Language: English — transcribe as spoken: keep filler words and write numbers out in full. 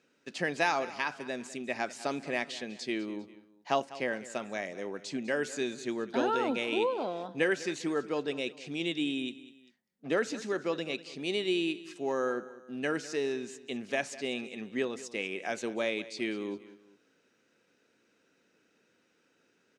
It turns out half of them seem to have some connection to healthcare in some way. There were two nurses who were building oh, cool. a nurses who were building a community nurses who were building a community for nurses investing in real estate as a way to